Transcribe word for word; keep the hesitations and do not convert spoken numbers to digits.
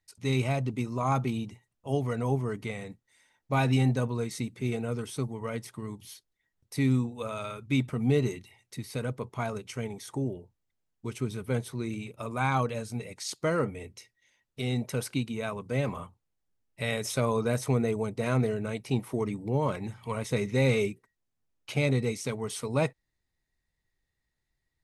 they had to be lobbied over and over again by the N double A C P and other civil rights groups to uh, be permitted to set up a pilot training school, which was eventually allowed as an experiment in Tuskegee, Alabama. And so that's when they went down there in nineteen forty-one. When I say they, candidates that were selected